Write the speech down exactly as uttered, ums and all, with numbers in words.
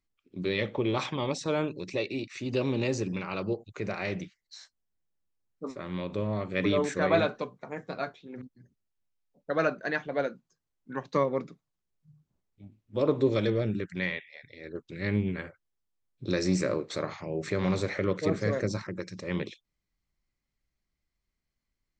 بياكل لحمة مثلا وتلاقي في دم نازل من على بقه كده عادي. طب فالموضوع غريب ولو شوية. كبلد، طب عرفنا الأكل كبلد، أنهي أحلى بلد اللي رحتها برضو؟ برضه غالبا لبنان، يعني لبنان لذيذة أوي بصراحة، وفيها مناظر حلوة كتير، سؤال فيها سؤال كذا حاجة تتعمل.